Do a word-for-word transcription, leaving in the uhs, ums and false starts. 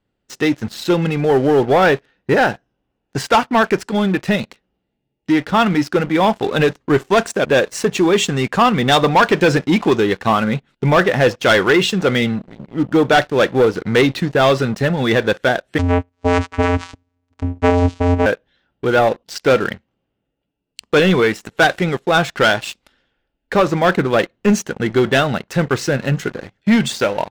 States and so many more worldwide, yeah, the stock market's going to tank. The economy is going to be awful, and it reflects that, that situation in the economy. Now, the market doesn't equal the economy. The market has gyrations. I mean, we go back to, like, what was it, May two thousand ten when we had the fat thing without stuttering. But anyways, the fat finger flash crash caused the market to, like, instantly go down like ten percent intraday. Huge sell-off.